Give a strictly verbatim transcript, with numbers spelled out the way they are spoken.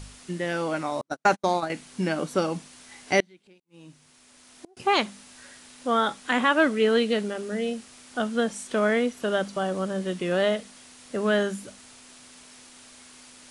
know and all that. That's all I know. So educate me. Okay. Well, I have a really good memory of this story, so that's why I wanted to do it. It was